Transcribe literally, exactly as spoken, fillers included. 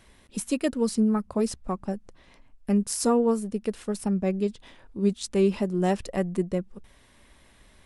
His ticket was in McCoy's pocket, and so was the ticket for some baggage which they had left at the depot.